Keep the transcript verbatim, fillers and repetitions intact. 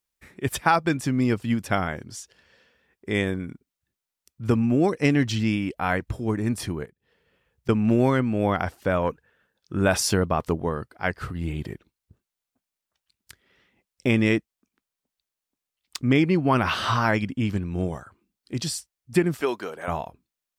it's happened to me a few times. And the more energy I poured into it, the more and more I felt lesser about the work I created. And it made me want to hide even more. It just didn't feel good at all.